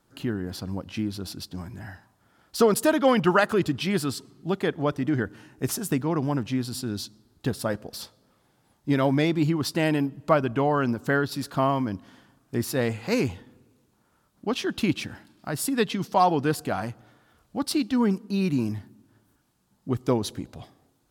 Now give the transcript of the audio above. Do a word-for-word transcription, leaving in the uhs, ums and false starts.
curious on what Jesus is doing there. So instead of going directly to Jesus, look at what they do here. It says they go to one of Jesus' disciples. You know, maybe he was standing by the door and the Pharisees come and they say, hey, what's your teacher? I see that you follow this guy. What's he doing eating with those people?